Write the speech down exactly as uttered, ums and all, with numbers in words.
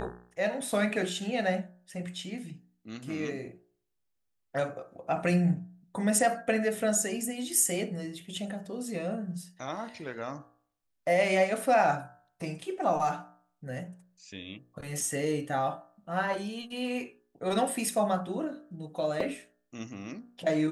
Era um sonho que eu tinha, né? Sempre tive, Uhum. que eu aprendi, comecei a aprender francês desde cedo, né? Desde que eu tinha quatorze anos. Ah, que legal. É, e aí eu falei, ah, tem que ir pra lá, né? Sim. Conhecer e tal. Aí eu não fiz formatura no colégio, Uhum. que aí